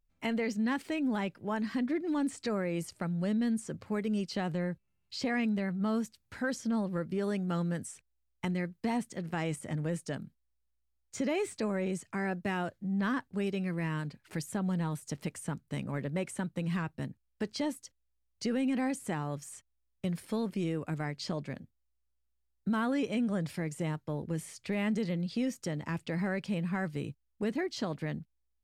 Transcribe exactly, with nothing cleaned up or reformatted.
And there's nothing like one hundred and one stories from women supporting each other, sharing their most personal, revealing moments, and their best advice and wisdom. Today's stories are about not waiting around for someone else to fix something or to make something happen, but just doing it ourselves in full view of our children. Molly England, for example, was stranded in Houston after Hurricane Harvey with her children